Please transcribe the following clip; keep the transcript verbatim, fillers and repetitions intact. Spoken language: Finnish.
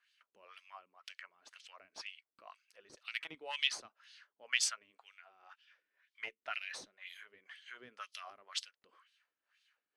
puolelle maailmaa tekemään sitä forensiikkaa. Eli ainakin niin kuin omissa, omissa niin kuin, ää, mittareissa niin hyvin, hyvin tota, arvostettu